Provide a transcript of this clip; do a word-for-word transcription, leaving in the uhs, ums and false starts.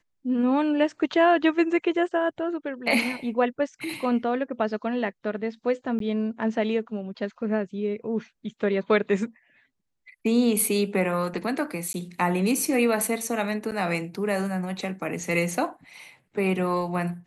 No, no la he escuchado. Yo pensé que ya estaba todo súper planeado. Igual pues con todo lo que pasó con el actor después también han salido como muchas cosas así de, uff, historias fuertes. Sí, sí, pero te cuento que sí. Al inicio iba a ser solamente una aventura de una noche, al parecer eso, pero bueno.